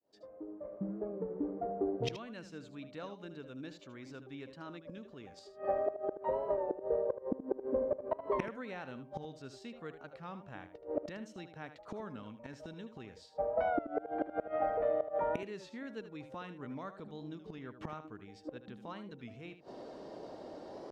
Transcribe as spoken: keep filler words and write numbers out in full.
Join us as we delve into the mysteries of the atomic nucleus. Every atom holds a secret, a compact, densely packed core known as the nucleus. It is here that we find remarkable nuclear properties that define the behavior